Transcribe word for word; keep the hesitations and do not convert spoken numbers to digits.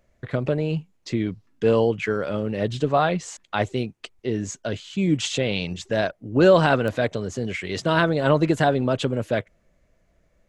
company to build your own edge device, I think is a huge change that will have an effect on this industry. It's not having, I don't think it's having much of an effect